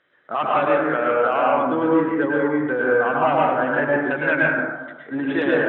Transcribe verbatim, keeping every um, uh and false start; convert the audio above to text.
عن طريق تعاون دولي ذوي الاعمار والعنايه السنيه اللي